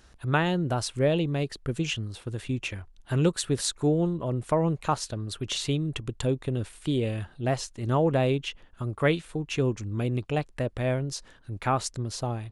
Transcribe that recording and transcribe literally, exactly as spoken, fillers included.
A man thus rarely makes provisions for the future, and looks with scorn on foreign customs which seem to betoken a fear lest in old age ungrateful children may neglect their parents and cast them aside.